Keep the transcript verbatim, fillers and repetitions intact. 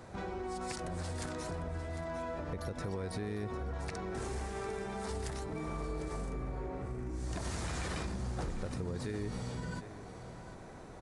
백타 태워야지. 백타 태워야지.